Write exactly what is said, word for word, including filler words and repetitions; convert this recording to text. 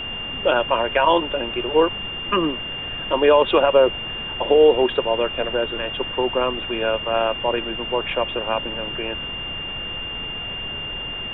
uh, Margaon down Gweedore. And we also have a, a whole host of other kind of residential programs. We have uh, body movement workshops that are happening on Green.